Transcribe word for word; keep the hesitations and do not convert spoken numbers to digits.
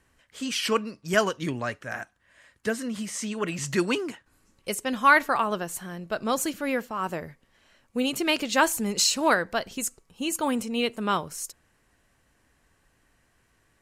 He shouldn't yell at you like that. Doesn't he see what he's doing? It's been hard for all of us, hon, but mostly for your father. We need to make adjustments, sure, but he's he's going to need it the most.